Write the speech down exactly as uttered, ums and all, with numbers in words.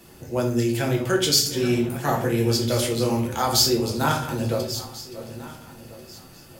When the county purchased the property, it was industrial zone. Obviously, it was not an industrial zone.